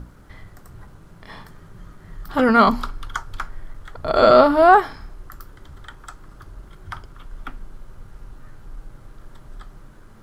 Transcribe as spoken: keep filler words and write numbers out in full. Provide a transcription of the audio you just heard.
I don't know. Uh-huh.